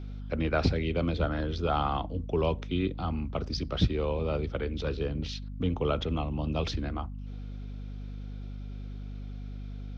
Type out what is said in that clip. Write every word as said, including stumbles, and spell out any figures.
que anirà seguida, a més a més, d'un col·loqui amb participació de diferents agents vinculats en el món del cinema.